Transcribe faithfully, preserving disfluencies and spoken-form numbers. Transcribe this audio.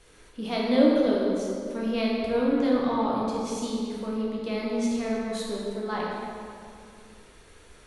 He had no clothes, for he had thrown them all into the sea before he began his terrible swim for life.